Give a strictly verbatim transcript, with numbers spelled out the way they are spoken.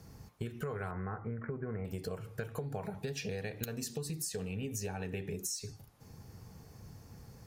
Il programma include un editor per comporre a piacere la disposizione iniziale dei pezzi.